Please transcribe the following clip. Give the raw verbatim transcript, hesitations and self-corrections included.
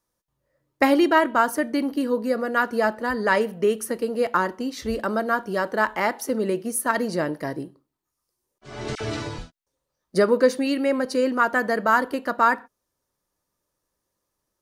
पहली बार बासठ दिन की होगी अमरनाथ यात्रा, लाइव देख सकेंगे आरती। श्री अमरनाथ यात्रा ऐप से मिलेगी सारी जानकारी। जम्मू कश्मीर में मचेल माता दरबार के कपाट